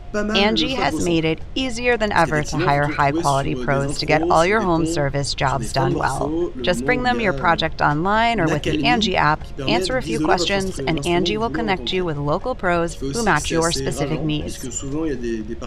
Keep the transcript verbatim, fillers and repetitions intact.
Angie has made it easier than ever to hire high-quality pros to get all your home service jobs done well. Just bring them your project online or with the Angie app, answer a few questions, and Angie will connect you with local pros who match your specific needs.